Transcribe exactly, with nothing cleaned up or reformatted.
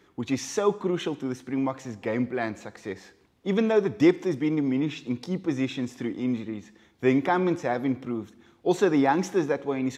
which is so crucial to the Springboks' game plan success. Even though the depth has been diminished in key positions through injuries, the incumbents have improved. Also, the youngsters that were in his